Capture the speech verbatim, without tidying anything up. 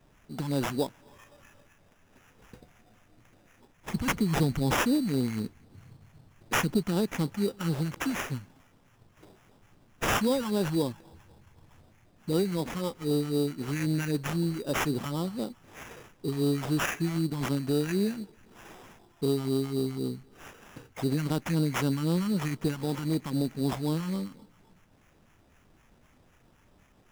dans la joie. Je sais pas ce que vous en pensez, mais ça peut paraître un peu injonctif. Sois dans la joie. Bah oui, mais enfin, euh, j'ai une maladie assez grave, euh, je suis dans un deuil, euh, je viens de rater un examen, j'ai été abandonné par mon conjoint.